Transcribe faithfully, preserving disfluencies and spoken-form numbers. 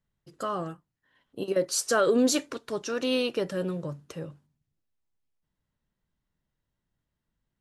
그러니까 이게 진짜 음식부터 줄이게 되는 것 같아요.